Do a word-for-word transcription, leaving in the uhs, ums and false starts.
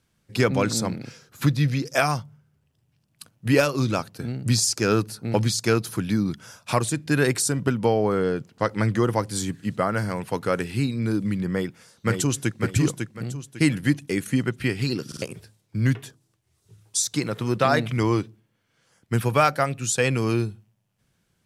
reagerer voldsomt. Mm. Fordi vi er, vi er ødelagte. Mm. Vi er skadet, mm. og vi er skadet for livet. Har du set det der eksempel, hvor øh, man gjorde det faktisk i, i børnehaven, for at gøre det helt ned minimalt? Man tog et stykke papir, styk, mm. styk, helt hvidt A fire papir, helt rent, nyt, skinner. Du ved, der er mm. ikke noget. Men for hver gang du sagde noget,